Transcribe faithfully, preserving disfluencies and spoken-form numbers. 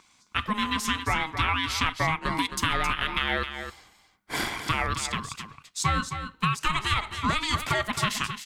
I can only see Brian Gary Shepherd and Big Tower and now Gary Stewart. So there's going to be plenty of competition.